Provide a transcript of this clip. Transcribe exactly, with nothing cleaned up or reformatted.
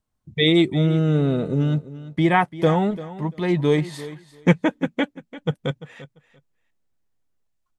Veio um, um piratão pro Play dois.